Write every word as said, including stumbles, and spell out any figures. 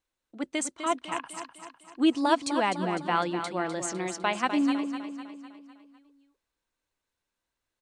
with this podcast. We'd love to add more value to our listeners by having you